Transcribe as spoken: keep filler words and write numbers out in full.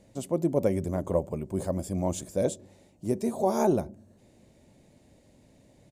Θα σας πω τίποτα για την Ακρόπολη που είχαμε θυμώσει χθες, γιατί έχω άλλα.